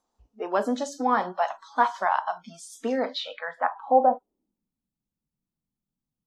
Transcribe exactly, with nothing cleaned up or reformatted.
it wasn't just one, but a plethora of these spirit shakers that pulled us